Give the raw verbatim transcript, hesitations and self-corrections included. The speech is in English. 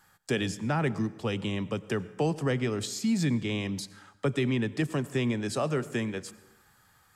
that is not a group play game, but they're both regular season games, but they mean a different thing in this other thing that's